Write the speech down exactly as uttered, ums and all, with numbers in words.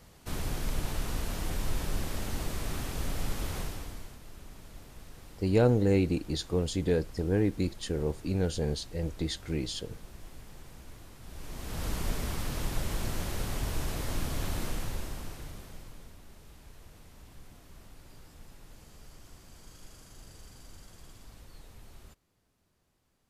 The young lady is considered the very picture of innocence and discretion.